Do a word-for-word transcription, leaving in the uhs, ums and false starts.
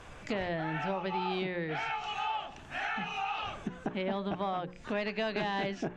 over the years. Hail the Volk. Way to go, guys.